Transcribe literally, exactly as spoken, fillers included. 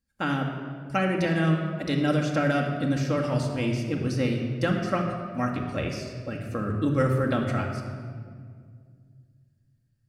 Uh, prior to Deno, I did another startup in the short haul space. It was a dump truck marketplace, like for Uber for dump trucks.